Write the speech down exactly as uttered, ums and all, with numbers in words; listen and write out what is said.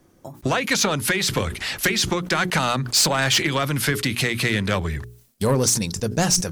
Like us on Facebook, facebook.com slash 1150 KKNW. You're listening to the best of